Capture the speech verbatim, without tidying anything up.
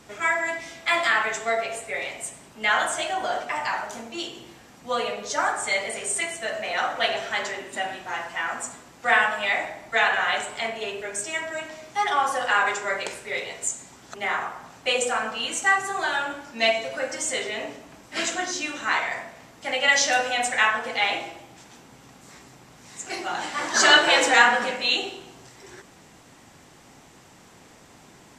Harvard, and average work experience. Now let's take a look at applicant B. William Johnson is a six-foot male, weighing one hundred seventy-five pounds, brown hair, brown eyes, M B A from Stanford, and also average work experience. Now, based on these facts alone, make the quick decision. Which would you hire? Can I get a show of hands for applicant A? Show of hands for applicant B?